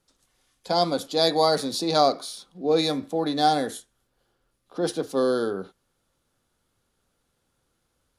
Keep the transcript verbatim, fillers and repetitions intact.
Thomas, Jaguars and Seahawks. William, forty-niners. Christopher,